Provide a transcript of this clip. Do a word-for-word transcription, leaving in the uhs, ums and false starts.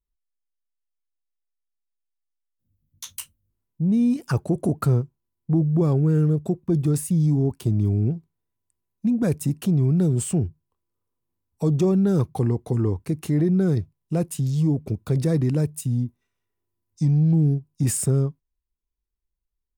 Ní àkókò kan, gbogbo àwọn ẹranko péjọ sí ihò kìnìún. Nígbà tí kìnìún náà ń sùn, ọjọ́ náà kọ̀lọ̀kọ̀lọ̀ kékeré náà láti yí okùn kan jáde láti inú iṣan